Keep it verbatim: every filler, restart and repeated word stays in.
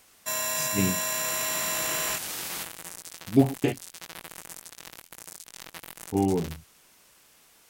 Sim. Buquê. Boa.